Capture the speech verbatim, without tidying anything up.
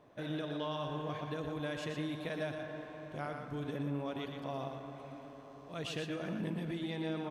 إلا الله وحده لا شريك له تعبداً ورقاً، وأشهد أن نبينا